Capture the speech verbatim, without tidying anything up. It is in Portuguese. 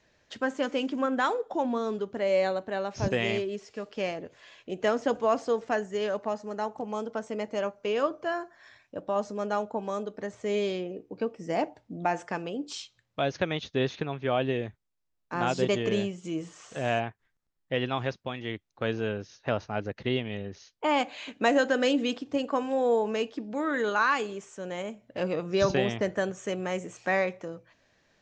Tipo assim, eu tenho que mandar um comando para ela, para ela fazer Sim. isso que eu quero. Então, se eu posso fazer, eu posso mandar um comando para ser minha terapeuta, eu posso mandar um comando para ser o que eu quiser, basicamente. Basicamente, desde que não viole As nada de... diretrizes. É, ele não responde coisas relacionadas a crimes. É, mas eu também vi que tem como meio que burlar isso, né? Eu, eu vi alguns Sim. tentando ser mais esperto.